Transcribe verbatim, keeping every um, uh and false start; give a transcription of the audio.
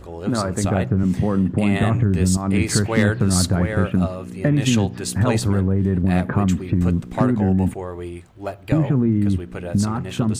lives no, I inside. think that's an important point. And Doctors this a squared, the square of the initial displacement at which we put the particle before we let go, because we put it at some initial displacement.